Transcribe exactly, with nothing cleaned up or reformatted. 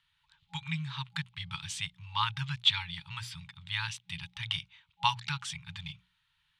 ꯄꯨꯛꯅꯤꯡ ꯍꯥꯞꯀꯠꯄꯤꯕ ꯑꯁꯤ ꯃꯥꯙꯕꯥꯆꯥꯔ꯭ꯌ ꯑꯃꯁꯨꯡ ꯚ꯭ꯌꯥꯁ ꯇꯤꯔꯊꯒꯤ ꯄꯥꯎꯇꯥꯛꯁꯤꯡ ꯑꯗꯨꯅꯤ꯫